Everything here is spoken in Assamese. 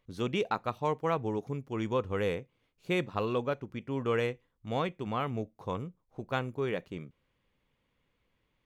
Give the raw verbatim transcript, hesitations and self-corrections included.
যদি আকাশৰ পৰা বৰষুণ পৰিব ধৰে সেই ভাললগা টুপীটোৰ দৰে মই তোমাৰ মুখখন শুকানকৈ ৰাখিম